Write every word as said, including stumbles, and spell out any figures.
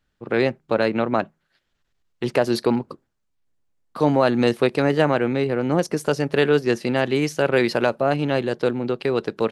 Re bien, por ahí normal. El caso es como, como al mes fue que me llamaron, me dijeron, no, es que estás entre los diez finalistas, revisa la página y a todo el mundo que vote por